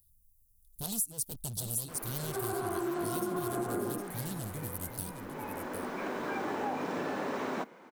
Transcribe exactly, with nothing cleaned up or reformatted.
Police inspector general scholar இருபது அறுபது கொலை என்று விவரித்தார்.